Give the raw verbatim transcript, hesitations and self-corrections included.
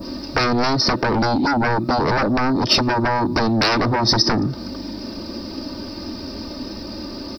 By means separately, it will be a lot more achievable than by the whole system.